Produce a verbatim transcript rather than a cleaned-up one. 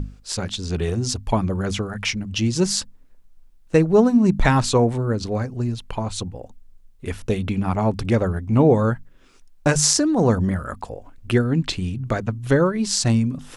such as it is upon the resurrection of Jesus, they willingly pass over as lightly as possible, if they do not altogether ignore a similar miracle guaranteed by the very same